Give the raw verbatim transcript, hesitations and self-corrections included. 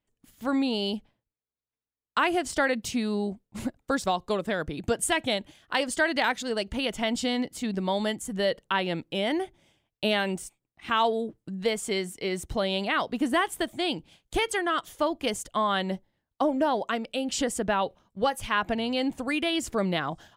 for me, I have started to, first of all, go to therapy. But second, I have started to actually like pay attention to the moments that I am in and how this is is playing out. Because that's the thing. Kids are not focused on, oh no, I'm anxious about what's happening in three days from now.